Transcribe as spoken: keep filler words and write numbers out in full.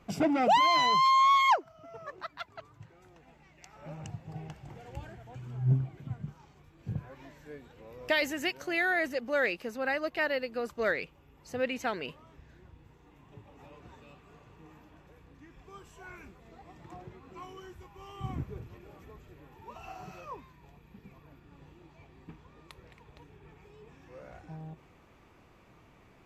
From the ball. Guys, is it clear or is it blurry? Because when I look at it, it goes blurry. Somebody tell me. Keep pushing. Always the ball. Woo!